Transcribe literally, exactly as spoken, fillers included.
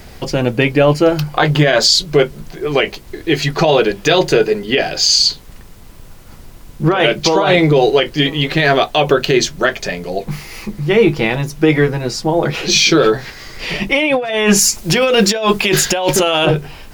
Delta and a big delta? I guess, but like if you call it a delta, then yes. Right. A triangle, like, like you can't have an uppercase rectangle. Yeah, you can. It's bigger than a smaller case. Sure. Anyways, doing a joke, it's delta.